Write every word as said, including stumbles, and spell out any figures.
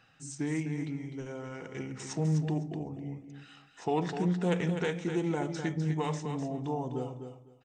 زي ال- الفندق وال- فقلت انت انت اكيد اللي هتفيدني بقى في الموضوع ده.